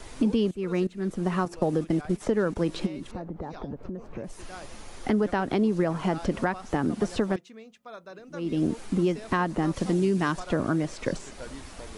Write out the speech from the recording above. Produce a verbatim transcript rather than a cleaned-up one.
Indeed, the arrangements of the household had been considerably changed by the death of its mistress. And without any real head to direct them, the servants were waiting the advent of a new master or mistress.